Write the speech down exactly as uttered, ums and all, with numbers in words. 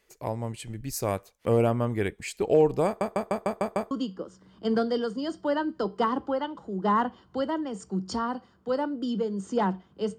almam için bir, bir saat öğrenmem gerekmişti. Orada lúdicos, en donde los niños puedan tocar, puedan jugar, puedan escuchar, puedan vivenciar.